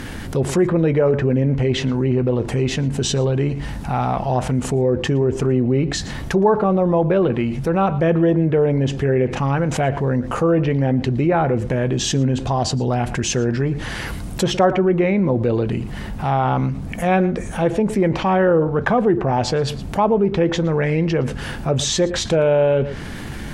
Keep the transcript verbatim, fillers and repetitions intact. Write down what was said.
They'll frequently go to an inpatient rehabilitation facility, uh, often for two or three weeks, to work on their mobility. They're not bedridden during this period of time. In fact, we're encouraging them to be out of bed as soon as possible after surgery to start to regain mobility. Um, and I think the entire recovery process probably takes in the range of, of six to